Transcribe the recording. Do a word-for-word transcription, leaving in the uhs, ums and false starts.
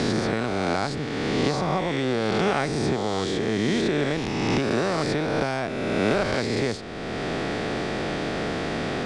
Så hopper vi direkte til vores lyselement. Det glæder mig til, der er